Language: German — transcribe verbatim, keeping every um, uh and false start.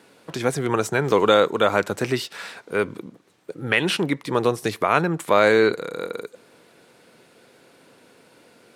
ich weiß nicht, wie man das nennen soll, oder, oder halt tatsächlich äh, Menschen gibt, die man sonst nicht wahrnimmt, weil äh,